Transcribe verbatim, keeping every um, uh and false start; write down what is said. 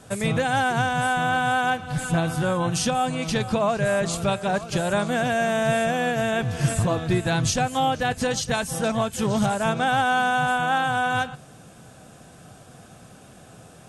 میدن نزد اون شاهی که کارش فقط کرمه، خواب دیدم شهادتش دسته ها تو حرمن.